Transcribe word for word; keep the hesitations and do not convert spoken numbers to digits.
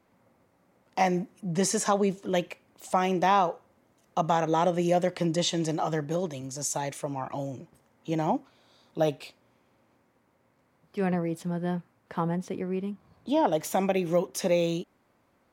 And this is how we like find out about a lot of the other conditions in other buildings aside from our own, you know? Like... Do you want to read some of the comments that you're reading? Yeah, like somebody wrote today,